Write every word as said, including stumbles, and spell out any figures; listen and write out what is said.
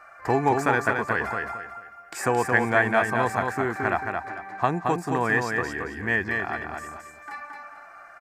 投獄されたことや奇想天外なその作風から反骨の絵師というイメージがあります。